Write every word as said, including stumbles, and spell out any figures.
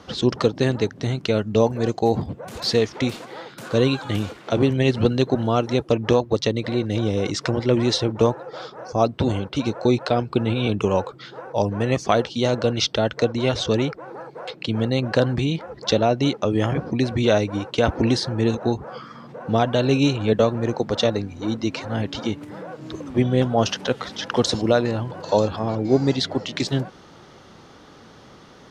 Shoot करते हैं, देखते हैं क्या डॉग मेरे को सेफ्टी करेगी कि नहीं। अभी मैंने इस बंदे को मार दिया पर डॉग बचाने के लिए नहीं आया, इसका मतलब ये सब डॉग फालतू हैं, ठीक है, कोई काम का नहीं है डॉग। और मैंने फ़ाइट किया, गन स्टार्ट कर दिया, सॉरी कि मैंने गन भी चला दी। अब यहाँ पे पुलिस भी आएगी, क्या पुलिस मेरे को मार डालेगी या डॉग मेरे को बचा लेंगे, यही देखना है, ठीक है। तो अभी मैं मॉन्स्टर ट्रक चिटकोट से बुला ले रहा हूँ। और हाँ, वो मेरी स्कूटी किसने